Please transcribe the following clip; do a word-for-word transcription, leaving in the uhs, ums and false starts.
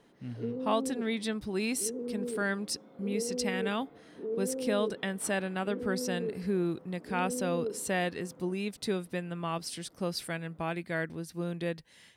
Mm-hmm. Halton Region Police confirmed Musitano was killed and said another person who Nicasso said is believed to have been the mobster's close friend and bodyguard was wounded